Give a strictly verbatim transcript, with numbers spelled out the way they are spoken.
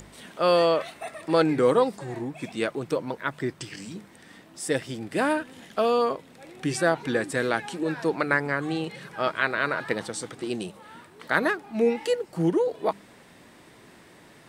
uh, mendorong guru gitu ya untuk mengupgrade diri sehingga uh, bisa belajar lagi untuk menangani anak-anak uh, dengan seperti ini. Karena mungkin guru waktu